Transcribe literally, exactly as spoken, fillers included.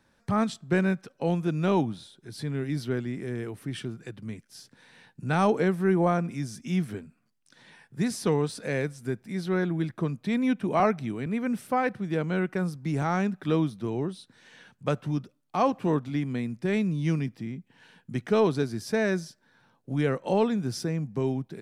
punched Bennett on the nose, a senior Israeli uh, official admits. Now everyone is even. This source adds that Israel will continue to argue and even fight with the Americans behind closed doors, but would outwardly maintain unity because, as he says, we are all in the same boat